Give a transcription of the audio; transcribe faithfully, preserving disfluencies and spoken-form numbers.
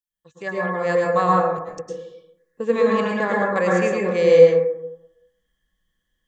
hacías algo había tomado. Entonces me imagino que es algo parecido, que